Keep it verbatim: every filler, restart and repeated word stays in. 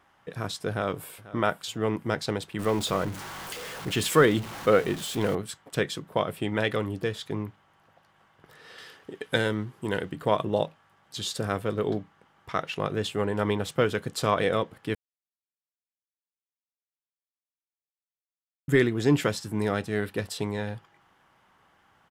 it has to have max run max M S P runtime, which is free, but it's, you know, it takes up quite a few meg on your disk, and um, you know, it'd be quite a lot just to have a little patch like this running. I mean, I suppose I could start it up. Give really was interested in the idea of getting a